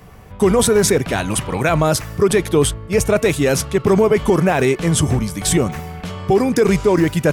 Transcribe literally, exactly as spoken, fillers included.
Conoce de cerca los programas, proyectos y estrategias que promueve CORNARE en su jurisdicción. Por un territorio equitativo.